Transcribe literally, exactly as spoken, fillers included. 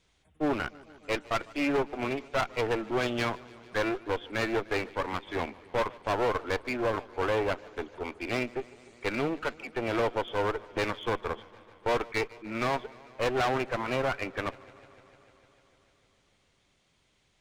Una, el Partido Comunista es el dueño de los medios de información. Por favor, le pido a los colegas del continente que nunca quiten el ojo sobre de nosotros, porque no es la única manera en que nos